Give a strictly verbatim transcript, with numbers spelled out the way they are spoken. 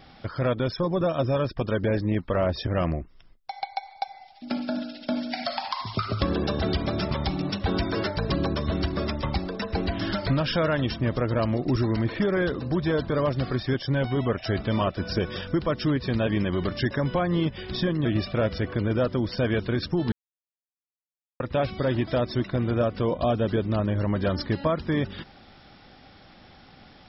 Радыё Свабода, а зараз падрабязней пра сіграму. Наша ранішняя праграма ў жывым эфіры будзе пераважна прысвечаная выбарчай тэматыцы. Вы пачуеце навіны выбарчай кампаніі, сёння рэгістрацыя кандыдатаў у Савет Рэспублікі, рэпартаж пра агітацыю кандыдатаў ад аб'яднанай грамадзянскай партыі,